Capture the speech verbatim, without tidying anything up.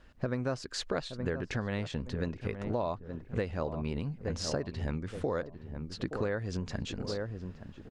Having thus expressed Having their thus determination expressed to vindicate determination the law, vindicate they held a meeting and cited him before it to declare his intentions.